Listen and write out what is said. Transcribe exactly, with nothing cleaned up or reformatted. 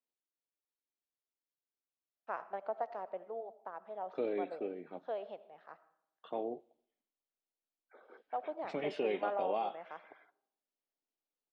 ค่ะมันก็จะกลายเป็นรูปตามให้เราเคยซื้อมาเลยเคยครับเคยเห็นไหมคะเขาแล้วคุณอยากเคไม่เคยซื้อมาลองยครับแต่ว่าดูไหมคะ